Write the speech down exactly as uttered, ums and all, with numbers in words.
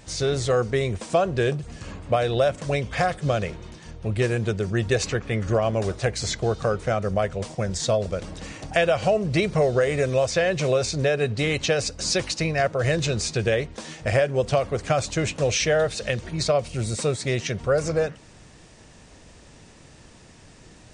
are being funded by left-wing PAC money. We'll get into the redistricting drama with Texas Scorecard founder Michael Quinn Sullivan. And a Home Depot raid in Los Angeles netted D H S sixteen apprehensions today. Ahead, we'll talk with Constitutional Sheriffs and Peace Officers Association President